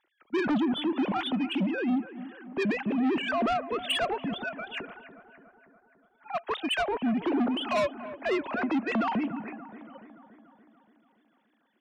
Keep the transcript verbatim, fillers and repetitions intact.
بگذار صبح محصولی که بیایی به مهمونی شامم باز شبازی دعوت شدم. عباس شبازی که اون روزها حیوانم بی بدانی بوده.